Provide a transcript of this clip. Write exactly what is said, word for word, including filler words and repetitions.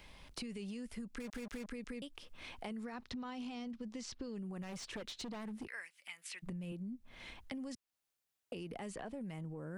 To the youth who pre pre pre pre pre and wrapped my hand with the spoon when I stretched it out of the earth, answered the maiden, and was as other men were,